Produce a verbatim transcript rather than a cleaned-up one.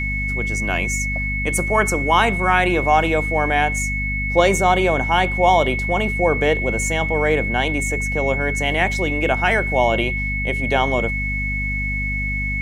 which is nice. It supports a wide variety of audio formats, plays audio in high quality twenty-four bit with a sample rate of ninety-six kilohertz, and actually you can get a higher quality if you download a